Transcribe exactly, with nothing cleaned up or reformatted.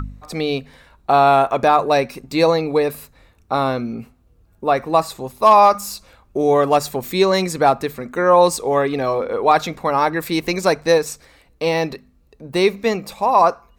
to me uh, about like dealing with um, like lustful thoughts or lustful feelings about different girls, or, you know, watching pornography, things like this. And they've been taught